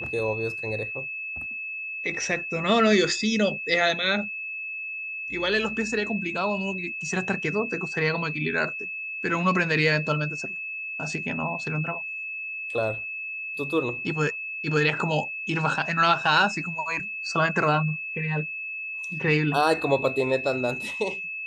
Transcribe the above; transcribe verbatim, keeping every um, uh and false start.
Qué obvio es cangrejo. Exacto, no, no, yo sí, no. Eh, además, igual en los pies sería complicado cuando uno qui- quisiera estar quieto, te costaría como equilibrarte, pero uno aprendería eventualmente a hacerlo. Así que no sería un drama. Claro. Tu turno. Y, pod- y podrías como ir baja en una bajada, así como ir solamente rodando. Genial, increíble. Ay, como patineta andante.